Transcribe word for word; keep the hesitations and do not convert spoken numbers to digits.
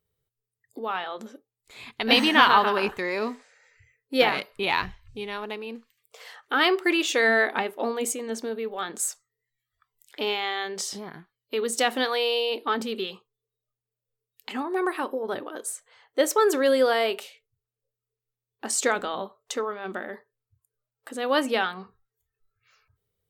Wild. And maybe not all the way through. Yeah. But yeah. You know what I mean? I'm pretty sure I've only seen this movie once. And yeah. It was definitely on T V. I don't remember how old I was. This one's really like a struggle to remember. Because I was young.